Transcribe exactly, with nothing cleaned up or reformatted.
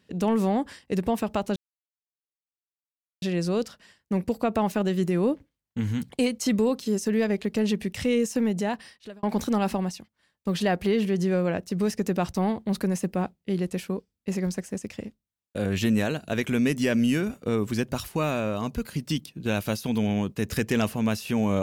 dans le vent et de pas en faire partager les autres. Donc pourquoi pas en faire des vidéos. Mmh. Et Thibaut, qui est celui avec lequel j'ai pu créer ce média, je l'avais rencontré dans la formation. Donc je l'ai appelé, je lui ai dit bah, voilà, Thibaut, est-ce que t'es partant ? On se connaissait pas et il était chaud et c'est comme ça que ça s'est créé. Euh, génial. Avec le média Mieux, euh, vous êtes parfois euh, un peu critique de la façon dont est traitée l'information euh,